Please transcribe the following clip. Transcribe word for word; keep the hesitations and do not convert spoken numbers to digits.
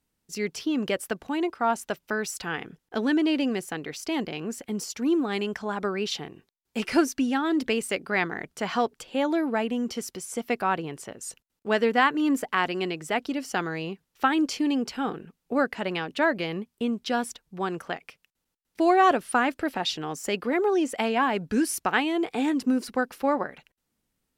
Your team gets the point across the first time, eliminating misunderstandings and streamlining collaboration. It goes beyond basic grammar to help tailor writing to specific audiences, whether that means adding an executive summary, fine-tuning tone, or cutting out jargon in just one click. Four out of five professionals say Grammarly's A I boosts buy-in and moves work forward.